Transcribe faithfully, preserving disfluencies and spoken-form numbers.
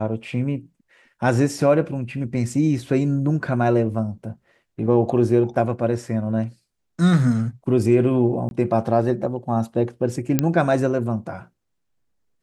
Cara, o time. Às vezes você olha para um time e pensa, "Ih, isso aí nunca mais levanta." Igual o Cruzeiro que tava aparecendo, né? Uhum. O Cruzeiro, há um tempo atrás, ele tava com um aspecto, parecia que ele nunca mais ia levantar.